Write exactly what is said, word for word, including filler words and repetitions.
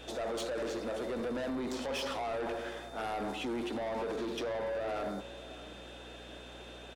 Established fairly significant, and then we pushed hard. Um, Hughie came on, did a good job. Um,